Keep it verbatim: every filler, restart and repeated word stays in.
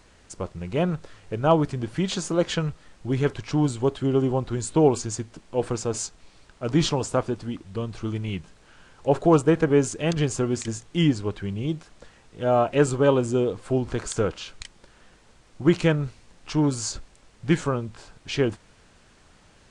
this button again, and now within the feature selection we have to choose what we really want to install, since it offers us additional stuff that we don't really need. Of course, database engine services is what we need, uh, as well as a full text search. We can choose different shared